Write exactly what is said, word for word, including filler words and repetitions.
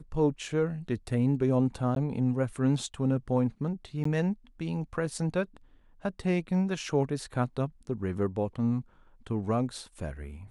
poacher detained beyond time in reference to an appointment he meant being present at, had taken the shortest cut up the river bottom to Rugg's Ferry.